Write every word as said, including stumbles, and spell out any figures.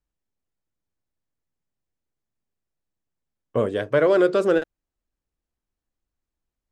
Oh, ya. Pero bueno, de todas maneras.